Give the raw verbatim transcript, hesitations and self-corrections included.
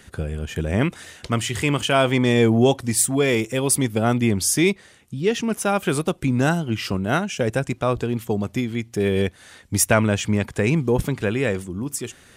הקריירה שלהם. ממשיכים עכשיו עם Walk This Way, אירוסמית ורן די אם סי. יש מצב שזאת הפינה הראשונה שהייתה טיפה יותר אינפורמטיבית, מסתם להשמיע קטעים. באופן כללי, האבולוציה